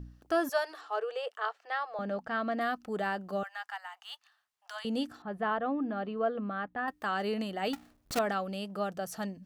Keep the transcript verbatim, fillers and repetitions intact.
भक्तजनहरूले आफ्ना मनोकामना पुरा गर्नका लागि दैनिक हजारौँ नरिवल माता तारिणीलाई चढाउने गर्दछन्।